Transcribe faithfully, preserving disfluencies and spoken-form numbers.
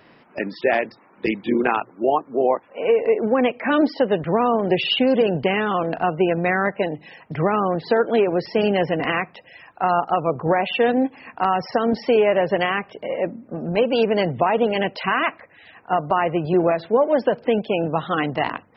and said they do not want war. When it comes to the drone, the shooting down of the American drone, certainly it was seen as an act uh, of aggression. Uh, some see it as an act, uh, maybe even inviting an attack uh, by the U S What was the thinking behind that?